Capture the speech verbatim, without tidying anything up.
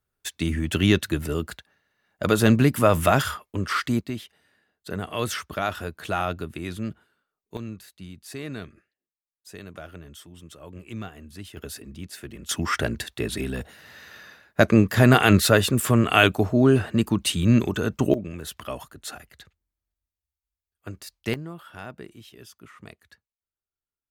dehydriert gewirkt, aber sein Blick war wach und stetig, seine Aussprache klar gewesen, und die Zähne, Zähne waren in Susans Augen immer ein sicheres Indiz für den Zustand der Seele, hatten keine Anzeichen von Alkohol, Nikotin oder Drogenmissbrauch gezeigt. Und dennoch habe ich es geschmeckt.